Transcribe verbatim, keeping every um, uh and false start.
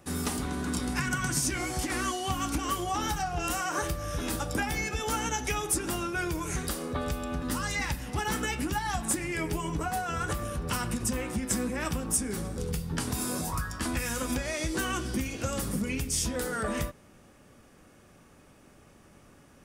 And I sure can't walk on water, uh, baby, when I go to the loo. Oh yeah, when I make love to you, woman, I can take you to heaven too. And I may not be a preacher,